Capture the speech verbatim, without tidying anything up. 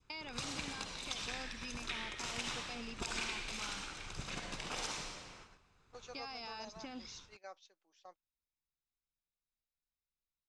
रविंद्रनाथ टैगोर जी ने कहा था उनको पहली बार महात्मा। तो चलो क्या यार, चल आपसे पूछना